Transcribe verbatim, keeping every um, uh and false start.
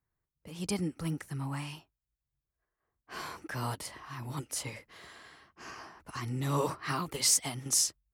but he didn't blink them away. God, I want to, but I know how this ends.